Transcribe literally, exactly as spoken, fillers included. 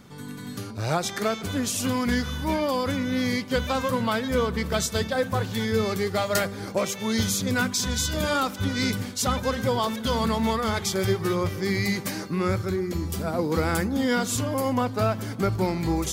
Ας κρατήσουν οι χώροι και θα βρούμε αλλιώτικα στέκια υπαρχιώτικα βρε, ώσπου η σύναξη σε αυτή σαν χωριό αυτόνομο να ξεδιπλωθεί μέχρι τα ουράνια σώματα με πομπούς